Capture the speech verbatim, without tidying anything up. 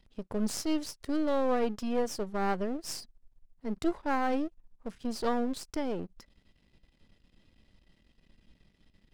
He conceives too low ideas of others, and too high of his own state.